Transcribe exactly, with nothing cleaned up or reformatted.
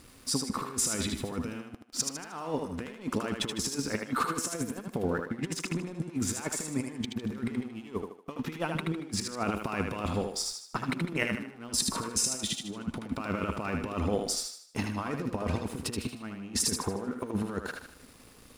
so we criticize you for them. So now they make life choices and you criticize them for it. You're just giving them the exact same energy that they're giving you. O P, I'm giving you zero out of five buttholes. I'm giving everyone else who criticized you one point five out of five buttholes. Am I the butthole for taking my niece to court over a